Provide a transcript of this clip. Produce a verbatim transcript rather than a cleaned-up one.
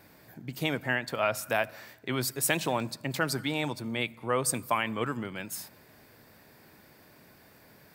became apparent to us that it was essential in, in terms of being able to make gross and fine motor movements